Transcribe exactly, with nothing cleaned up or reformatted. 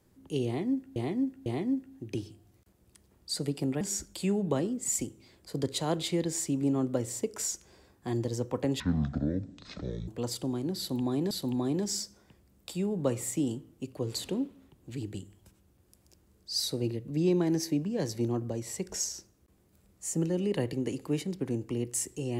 A and, and, and D. So we can write Q by C. So the charge here is C V naught by six, and there is a potential drop from plus to minus. So minus, so minus Q by C equals to V B. So we get V A minus V B as V naught by six. Similarly, writing the equations between plates A and